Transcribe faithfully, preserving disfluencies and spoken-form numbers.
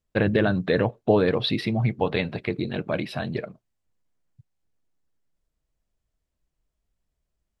Tres delanteros poderosísimos y potentes que tiene el Paris Saint-Germain.